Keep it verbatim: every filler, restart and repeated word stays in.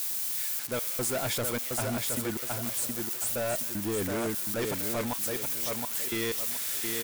دغه اشرف غنی اشرف احمد سیدل استا له له فرمان فرمان